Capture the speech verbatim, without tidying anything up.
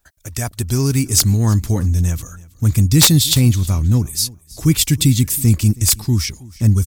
Adaptability is more important than ever. When conditions change without notice, quick strategic thinking is crucial. And with